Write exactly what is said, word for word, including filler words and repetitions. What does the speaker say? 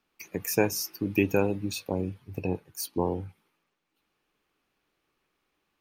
Access to data used by Internet Explorer.